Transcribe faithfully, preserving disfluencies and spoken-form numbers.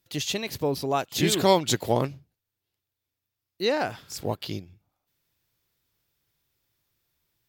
just chin exposed a lot too. You just call him Jaquan. Yeah, it's Joaquin.